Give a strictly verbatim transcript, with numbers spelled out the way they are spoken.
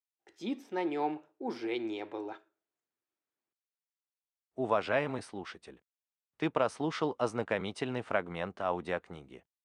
Птиц на нем уже не было. Уважаемый слушатель, ты прослушал ознакомительный фрагмент аудиокниги.